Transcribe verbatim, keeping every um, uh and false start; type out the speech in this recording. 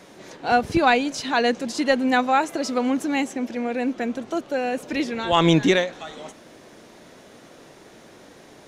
fiu aici, alături și de dumneavoastră și vă mulțumesc în primul rând pentru tot sprijinul. O amintire